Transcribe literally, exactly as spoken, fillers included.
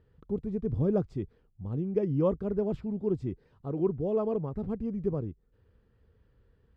করতে যেতে ভয় লাগছে। মালিঙ্গা ইয়র্কার দেওয়া শুরু করেছে আর ওর বল আমার মাথা ফাটিয়ে দিতে পারে।